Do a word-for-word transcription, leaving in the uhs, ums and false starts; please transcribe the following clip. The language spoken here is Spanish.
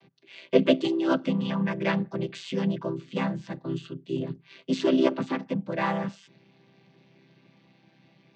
El pequeño tenía una gran conexión y confianza con su tía y solía pasar temporadas